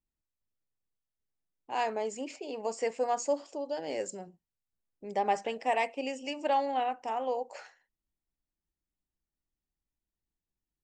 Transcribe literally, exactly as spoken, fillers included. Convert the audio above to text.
Ah, mas enfim, você foi uma sortuda mesmo. Ainda mais pra encarar aqueles livrão lá, tá louco.